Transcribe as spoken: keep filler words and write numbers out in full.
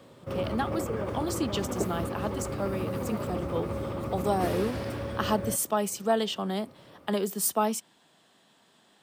And that was honestly just as nice. I had this curry and it was incredible, although I had this spicy relish on it and it was the spicy